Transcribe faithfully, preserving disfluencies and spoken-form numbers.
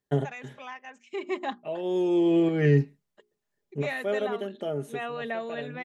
tres placas que, Uy, no que fue te la, bromita entonces, la no fue abuela para vuelve